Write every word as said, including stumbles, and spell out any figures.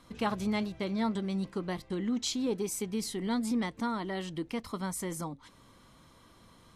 Le cardinal italien Domenico Bertolucci est décédé ce lundi matin à l'âge de quatre-vingt-seize ans.